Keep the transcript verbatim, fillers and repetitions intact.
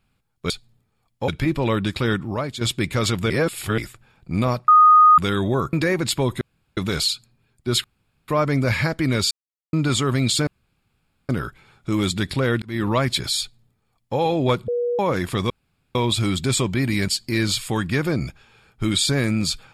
But all people are declared righteous because of their faith, not their work. David spoke of this, describing the happiness of an undeserving sinner who is declared to be righteous. Oh, what joy for those whose disobedience is forgiven, whose sins